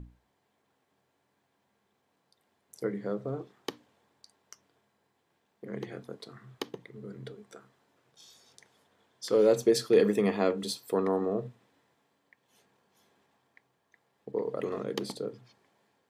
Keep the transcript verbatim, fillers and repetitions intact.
I already have that. I already have that done. I can go ahead and delete that. So that's basically everything I have just for normal. Whoa, I don't know what I just did.